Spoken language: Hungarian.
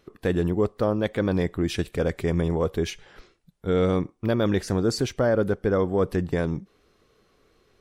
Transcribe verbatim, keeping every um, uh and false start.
tegye nyugodtan. Nekem enélkül is egy kerek élmény volt, és ö, nem emlékszem az összes pályára, de például volt egy ilyen